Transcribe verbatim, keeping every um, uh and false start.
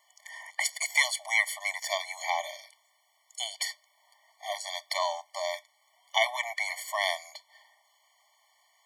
it feels weird for me to tell you how to eat as an adult, but I wouldn't be a friend